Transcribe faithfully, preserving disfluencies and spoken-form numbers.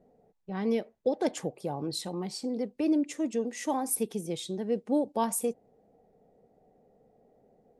Yani, o da çok yanlış ama şimdi benim çocuğum şu an sekiz yaşında ve bu bahsettiğim